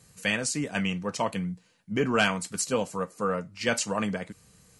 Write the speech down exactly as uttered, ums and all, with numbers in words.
fantasy. I mean, we're talking mid-rounds, but still for a, for a Jets running back